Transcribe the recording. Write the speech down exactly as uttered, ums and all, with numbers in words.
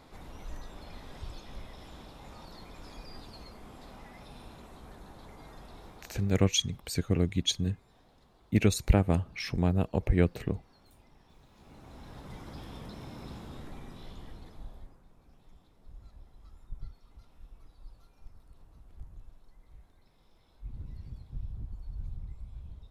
Ten rocznik psychologiczny i rozprawa Schumana o Peyotlu.